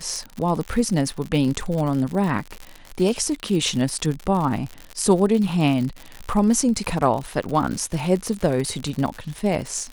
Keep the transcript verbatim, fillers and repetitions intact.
While the prisoners were being torn on the rack, the executioner stood by, sword in hand, promising to cut off at once the heads of those who did not confess.